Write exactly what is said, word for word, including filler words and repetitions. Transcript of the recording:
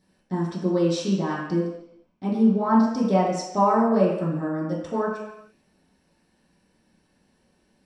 after the way she'd acted, and he wanted to get as far away from her and the torture